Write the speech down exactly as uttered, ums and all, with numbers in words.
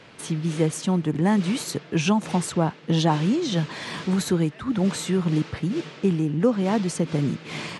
Civilisation de l'Indus, Jean-François Jarige. Vous saurez tout donc sur les prix et les lauréats de cette année.